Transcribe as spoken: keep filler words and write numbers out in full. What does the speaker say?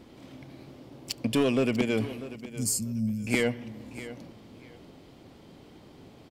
do a little bit of here.